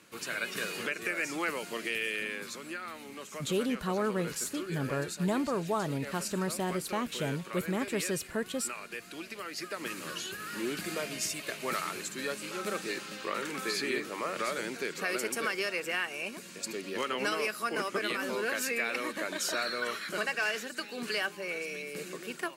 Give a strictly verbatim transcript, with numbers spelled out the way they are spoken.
Muchas gracias. Verte de nuevo, porque son ya unos cuantos J D Power ranks Sleep Number number one in customer satisfaction with mattresses purchased. No, de tu última visita menos. Mi última visita, bueno, al estudio aquí yo creo que probablemente sí, diez o más. Probablemente. Os habéis hecho mayores ya, ¿eh? Estoy viejo. Bueno, uno, no viejo no, pero viejo, maduro, cascado, sí. Cansado. Bueno, acaba de ser tu cumple hace poquito.